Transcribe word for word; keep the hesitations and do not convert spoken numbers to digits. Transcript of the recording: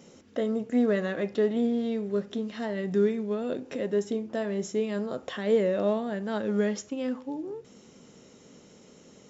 technically when I'm actually working hard and doing work at the same time as saying I'm not tired at all and not resting at home